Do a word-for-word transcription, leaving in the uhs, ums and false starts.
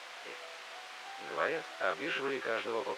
Говорят, обвешивали каждого по